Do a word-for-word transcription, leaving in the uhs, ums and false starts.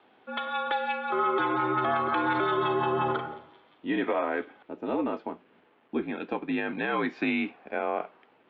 Univibe, that's another nice one. Looking at the top of the amp now, we see our